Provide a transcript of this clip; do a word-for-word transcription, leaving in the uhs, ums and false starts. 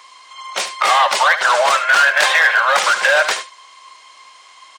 Uh, Breaker one nine, this here's a rubber duck.